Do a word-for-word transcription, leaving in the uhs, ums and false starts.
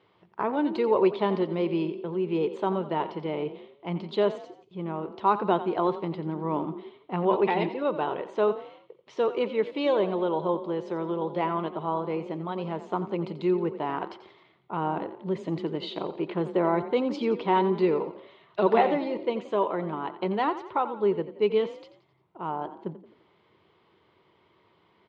I want to do what we can to maybe alleviate some of that today and to just, you know, talk about the elephant in the room and what we can Okay. do about it. So, so if you're feeling a little hopeless or a little down at the holidays and money has something to do with that, uh, listen to this show because there are things you can do, whether Okay. you think so or not. And that's probably the biggest, uh, the